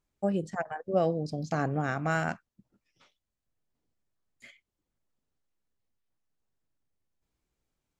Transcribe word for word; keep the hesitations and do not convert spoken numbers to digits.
พอเห็นฉากนั้นก็แบบโอ้โหสงสารหมามาก